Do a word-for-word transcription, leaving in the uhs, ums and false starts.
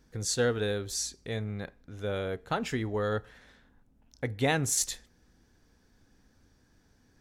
conservatives in the country were against